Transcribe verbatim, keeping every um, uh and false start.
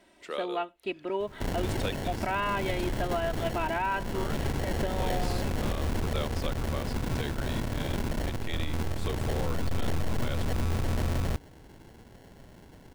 o celular quebrou, aí eu tive que comprar, e aí o celular não é barato, então... Uh, without sacrificing integrity, and, and Kenny so far has been